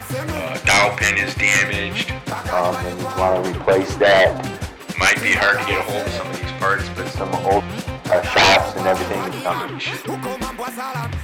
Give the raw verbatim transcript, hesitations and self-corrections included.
Uh, dial pin is damaged. Um, and you want to replace that. Might be hard to get a hold of some of these parts, but some old uh, shops and everything. Um,